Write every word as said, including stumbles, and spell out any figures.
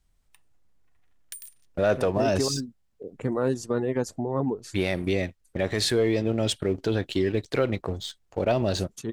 Hola Hey, ¿qué más? Tomás, ¿Qué más, Vanegas? ¿Cómo vamos? bien, bien. Mira que estuve viendo unos productos aquí electrónicos por Amazon Sí.